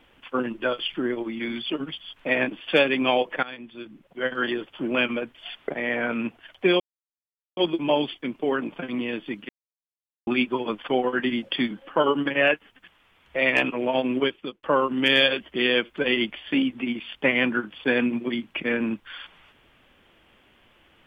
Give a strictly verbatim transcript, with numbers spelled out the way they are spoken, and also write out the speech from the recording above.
for industrial users and setting all kinds of various limits. And still, the most important thing is it gives legal authority to permit. And along with the permit, if they exceed these standards, then we can